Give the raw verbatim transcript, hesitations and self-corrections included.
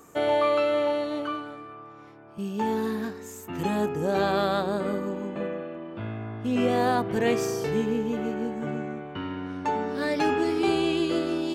Я страдал, я просил о любви,